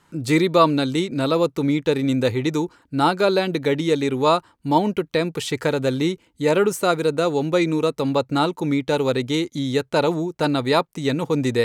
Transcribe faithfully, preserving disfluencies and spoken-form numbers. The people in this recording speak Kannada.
ಜಿರಿಬಾಮ್ನಲ್ಲಿ ನಲವತ್ತು ಮೀಟರಿನಿಂದ ಹಿಡಿದು ನಾಗಾಲ್ಯಾಂಡ್ ಗಡಿಯಲ್ಲಿರುವ ಮೌಂಟ್ ಟೆಂಪ್ ಶಿಖರದಲ್ಲಿ ಎರಡು ಸಾವಿರದ ಒಂಬೈನೂರ ತೊಂಬತ್ನಾಲ್ಕು ಮೀಟರ್ ವರೆಗೆ ಈ ಎತ್ತರವು ತನ್ನ ವ್ಯಾಪ್ತಿಯನ್ನು ಹೊಂದಿದೆ.